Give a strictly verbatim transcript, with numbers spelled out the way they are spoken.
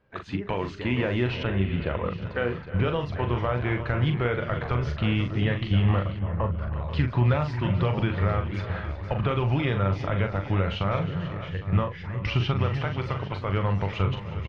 Akcji polskiej ja jeszcze nie widziałem. Biorąc pod uwagę kaliber aktorski, jakim od kilkunastu dobrych lat obdarowuje nas Agata Kulesza, no przyszedłem z tak wysoko postawioną poprzeczką.